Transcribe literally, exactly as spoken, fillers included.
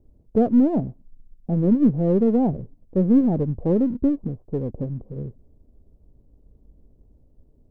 Get more. And then he hurried away, for he had important business to attend to.